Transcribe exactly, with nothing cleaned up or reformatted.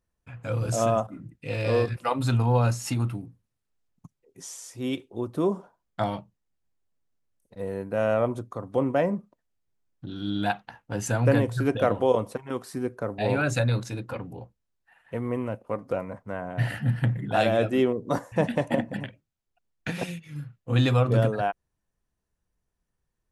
بص يا اه. سيدي، آه، اوكي. الرمز اللي هو سي او اتنين. سي او اتنين. اه. ده رمز الكربون باين. لا بس أنا ممكن ثاني اديك اكسيد اختيارات. الكربون، ثاني اكسيد ايوه، الكربون. ثاني اكسيد الكربون. ايه منك برضه يعني احنا لا على جامد. قديم. قول لي برضو كده. يلا.